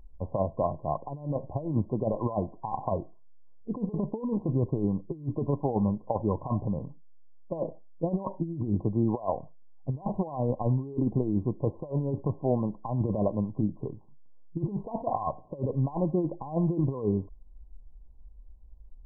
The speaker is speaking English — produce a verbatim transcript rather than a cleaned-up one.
a startup, and I'm at pains to get it right at Hope. Because the performance of your team is the performance of your company. But they're not easy to do well. And that's why I'm really pleased with Personio's performance and development features. You can set it up so that managers and employees